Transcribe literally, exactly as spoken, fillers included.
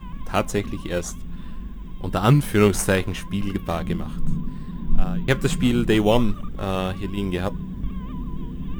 tatsächlich erst unter Anführungszeichen spielbar gemacht. Äh, ich habe das Spiel Day One äh, hier liegen gehabt